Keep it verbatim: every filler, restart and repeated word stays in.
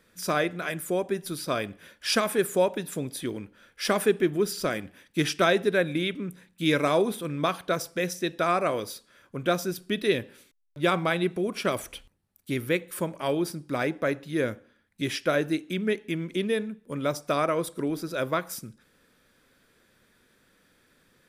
Zeiten ein Vorbild zu sein. Schaffe Vorbildfunktion, schaffe Bewusstsein, gestalte dein Leben, geh raus und mach das Beste daraus. Und das ist bitte, ja, meine Botschaft. Geh weg vom Außen, bleib bei dir. Gestalte immer im Innen und lass daraus Großes erwachsen.